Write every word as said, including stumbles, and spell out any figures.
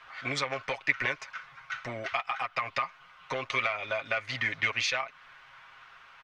Nous avons porté plainte pour attentat contre la, la, la vie de, de Richard.